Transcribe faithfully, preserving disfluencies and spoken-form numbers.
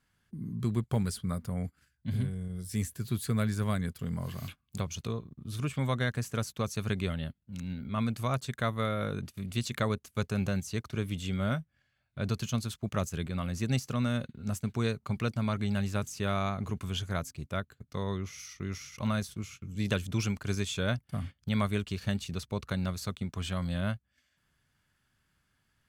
byłby pomysł na tą mhm. y, zinstytucjonalizowanie Trójmorza. Dobrze, to zwróćmy uwagę, jaka jest teraz sytuacja w regionie. Mamy dwa ciekawe, dwie ciekawe tendencje, które widzimy dotyczące współpracy regionalnej. Z jednej strony następuje kompletna marginalizacja Grupy Wyszehradzkiej, tak? To już, już ona jest już widać w dużym kryzysie. Tak. Nie ma wielkiej chęci do spotkań na wysokim poziomie.